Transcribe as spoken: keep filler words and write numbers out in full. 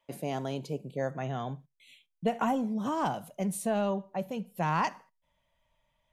family and taking care of my home that I love. And so I think that